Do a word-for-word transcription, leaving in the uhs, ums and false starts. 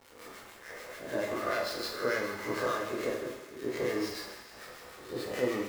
uh, compressors, cushion, until I could get the, the kids just in